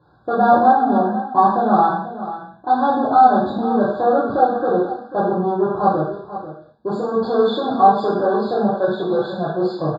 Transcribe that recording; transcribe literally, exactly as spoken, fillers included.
For about one year, off and on, I had the honor to be the photoplay critic of the New Republic. This irritation also based on the first edition of this book.